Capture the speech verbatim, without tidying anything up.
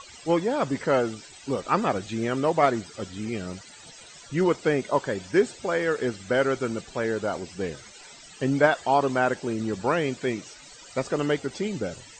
Well, yeah, because, look, I'm not a G M. Nobody's a G M. You would think, okay, this player is better than the player that was there. And that automatically in your brain thinks that's going to make the team better.